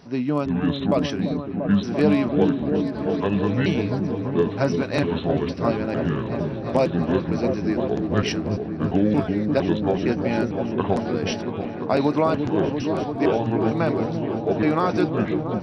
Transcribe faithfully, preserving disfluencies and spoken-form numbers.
The U N structuring is very important. It has been emphasized time and again by the representative of the nation. That has yet been accomplished. I would like to the honorable members of the United